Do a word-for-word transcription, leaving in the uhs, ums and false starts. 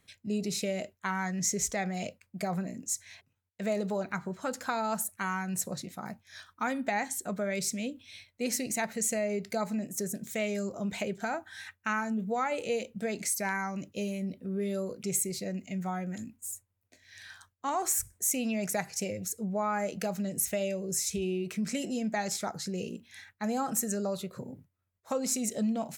leadership and systemic governance. Available on Apple Podcasts and Spotify. I'm Bess Oborosmi. This week's episode, Governance Doesn't Fail on Paper, and why it breaks down in real decision environments. Ask senior executives why governance fails to completely embed structurally, and the answers are logical. Policies are not